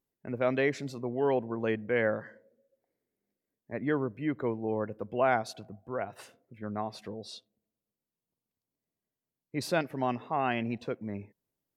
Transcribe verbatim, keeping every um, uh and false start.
and the foundations of the world were laid bare. At your rebuke, O Lord, at the blast of the breath of your nostrils. He sent from on high, and he took me.